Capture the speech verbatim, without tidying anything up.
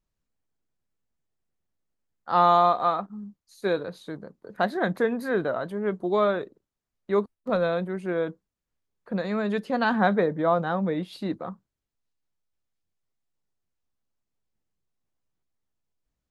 啊啊，是的，是的，还是很真挚的，就是不过有可能就是可能因为就天南海北比较难维系吧。